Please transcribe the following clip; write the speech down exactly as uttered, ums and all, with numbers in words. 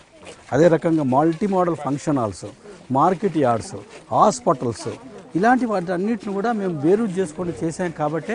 అదే రకంగా multi modal function halls, market yards, hospitals, ఇలాంటి వాటి అన్నింటిని కూడా మేము వేరు చేసుకొని చేసాం కాబట్టి